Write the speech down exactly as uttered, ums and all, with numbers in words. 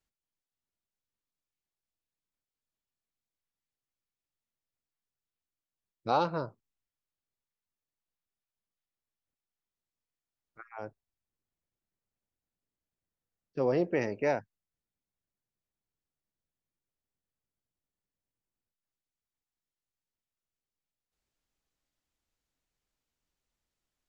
हाँ हाँ हाँ। तो वहीं पे है क्या?